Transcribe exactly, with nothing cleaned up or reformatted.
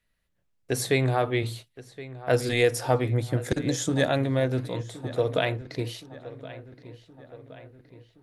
Deswegen habe ich, also jetzt habe ich mich im Fitnessstudio angemeldet und tu dort eigentlich